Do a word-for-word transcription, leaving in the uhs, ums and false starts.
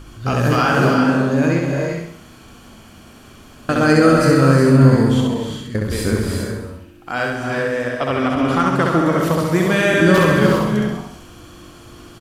הרעיון של הרעיון בסדר. אבל אנחנו לחנוכה, אנחנו גם מפחדים... לא, לא.